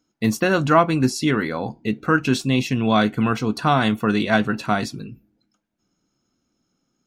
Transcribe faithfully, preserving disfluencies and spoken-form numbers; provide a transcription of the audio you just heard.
Instead of dropping the serial, it purchased nationwide commercial time for the advertisement.